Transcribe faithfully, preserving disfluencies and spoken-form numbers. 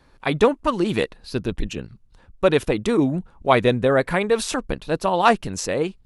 "I don't believe it," said the Pigeon. "But if they do, why then they're a kind of serpent, that's all I can say."